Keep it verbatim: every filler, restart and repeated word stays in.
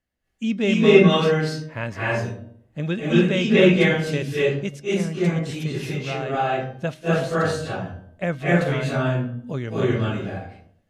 eBay, eBay Motors has, has it. And with, and with eBay, eBay Guaranteed Fit, it's guaranteed, guaranteed to finish your ride the first, the first time, time, every, every time, time, or your money, or your money back. back.